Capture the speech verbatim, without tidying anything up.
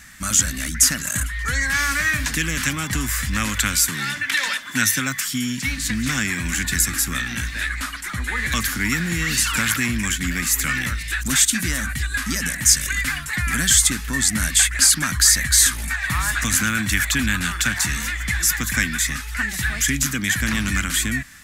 marzenia i cele. Tyle tematów, mało czasu. Nastolatki mają życie seksualne. Odkryjemy je z każdej możliwej strony. Właściwie jeden cel. Wreszcie poznać smak seksu. Poznałem dziewczynę na czacie. Spotkajmy się. Przyjdź do mieszkania numer osiem.